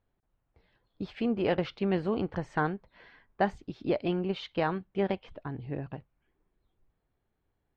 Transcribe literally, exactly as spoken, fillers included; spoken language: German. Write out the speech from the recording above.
Ich finde ihre Stimme so interessant, dass ich ihr Englisch gern direkt anhöre.